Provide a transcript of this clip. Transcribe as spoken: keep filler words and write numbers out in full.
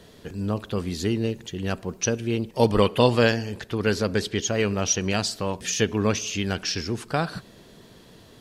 noktowizyjny, czyli na podczerwień, obrotowe, które zabezpieczają nasze miasto, w szczególności na krzyżówkach.